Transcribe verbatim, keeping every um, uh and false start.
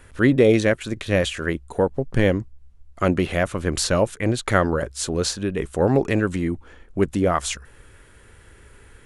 Three days after the catastrophe, Corporal Pym, on behalf of himself and his comrades, solicited a formal interview with the officer.